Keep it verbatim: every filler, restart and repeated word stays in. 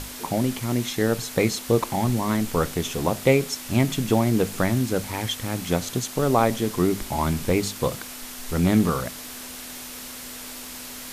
Colony County Sheriff's Facebook online for official updates and to join the Friends of Hashtag Justice for Elijah group on Facebook. Remember,